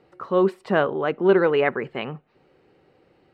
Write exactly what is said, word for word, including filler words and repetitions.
close to, like, literally everything.